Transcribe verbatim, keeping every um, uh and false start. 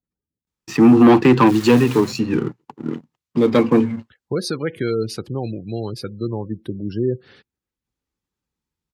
C'est mouvementé, tu as envie d'y aller toi aussi, heu, heu, d'un point de vue. Ouais, c'est vrai que ça te met en mouvement et ça te donne envie de te bouger.